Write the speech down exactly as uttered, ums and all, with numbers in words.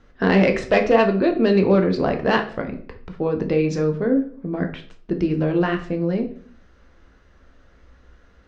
I expect to have a good many orders like that, Frank, before the day's over, remarked the dealer laughingly.